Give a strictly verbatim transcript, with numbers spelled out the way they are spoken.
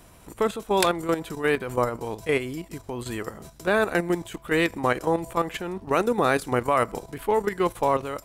First of all, I'm going to create a variable a equals zero. Then I'm going to create my own function, randomize my variable. Before we go further,